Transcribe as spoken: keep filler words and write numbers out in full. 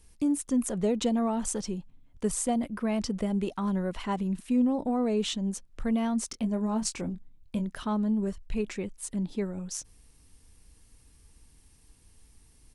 instance of their generosity, the Senate granted them the honor of having funeral orations pronounced in the rostrum, in common with patriots and heroes.